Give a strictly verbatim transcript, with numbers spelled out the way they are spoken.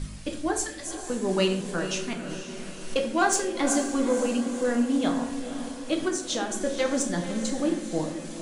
It wasn't as if we were waiting for a train. It wasn't as if we were waiting for a meal. It was just that there was nothing to wait for.